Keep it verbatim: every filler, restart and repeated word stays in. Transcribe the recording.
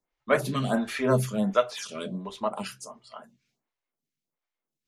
Möchte man einen fehlerfreien Satz schreiben, muss man achtsam sein.